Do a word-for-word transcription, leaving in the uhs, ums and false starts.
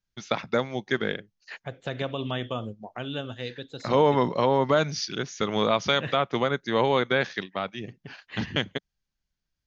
مسح دمه كده يعني. حتى قبل ما يبان المعلم هيبته هو ما سودة. هو ما بانش لسه، العصايه بتاعته بانت يبقى هو داخل بعديها.